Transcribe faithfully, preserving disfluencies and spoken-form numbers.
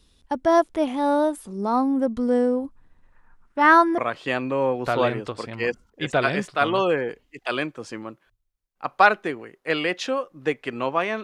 Above the hills, along the blue, round the... Rajeando usuarios, talento, porque es, y está, talento, está lo de... Y talento, Simón. Aparte, güey, el hecho de que no vayan